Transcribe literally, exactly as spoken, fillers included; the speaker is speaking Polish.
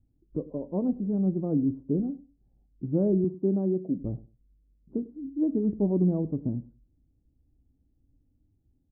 to ona się chyba nazywała Justyna, że Justyna je kupę. To z jakiegoś powodu miało to sens.